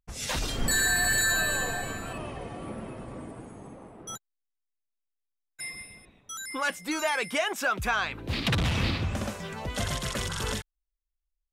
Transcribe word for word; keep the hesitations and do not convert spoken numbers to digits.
Let's do that again sometime!